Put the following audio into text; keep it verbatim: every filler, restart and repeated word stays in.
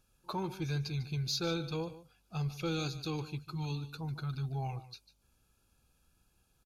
confident in himself though, and felt as though he could conquer the world.